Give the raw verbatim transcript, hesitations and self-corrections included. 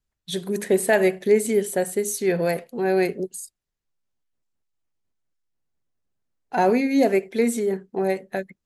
Je goûterai ça avec plaisir, ça c'est sûr, ouais, ouais, ouais. Ah oui, oui, avec plaisir, ouais.